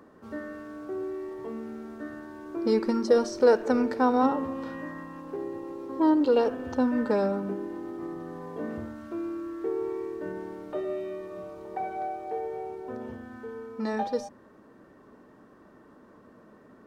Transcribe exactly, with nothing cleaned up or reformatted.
You can just let them come up and let them go. Notice